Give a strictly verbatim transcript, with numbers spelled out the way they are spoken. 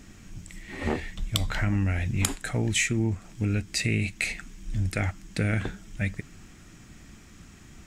your camera. The cold shoe will take an adapter like this.